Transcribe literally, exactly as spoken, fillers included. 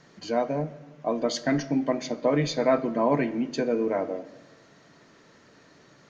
El descans compensatori serà d'una hora i mitja de durada.